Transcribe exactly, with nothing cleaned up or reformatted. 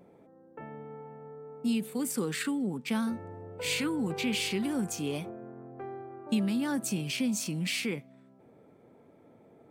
以弗所书五章十五至十六节，你们要谨慎行事，